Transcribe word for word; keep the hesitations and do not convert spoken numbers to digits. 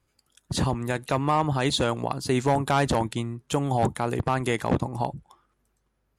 尋日咁啱喺上環四方街撞見中學隔離班嘅舊同學